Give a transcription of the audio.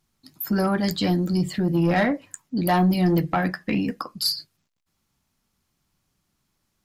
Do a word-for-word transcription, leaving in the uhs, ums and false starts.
Float gently through the air, landing on the parked vehicles.